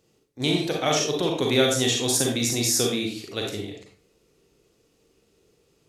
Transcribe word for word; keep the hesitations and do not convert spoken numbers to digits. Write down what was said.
nie je to až o toľko viac než osem biznisových leteniek.